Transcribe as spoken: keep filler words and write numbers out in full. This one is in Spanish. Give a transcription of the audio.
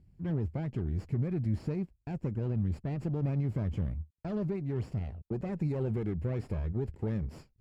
with factories committed to safe, ethical, and responsible manufacturing. Elevate your style without the elevated price tag with Quince.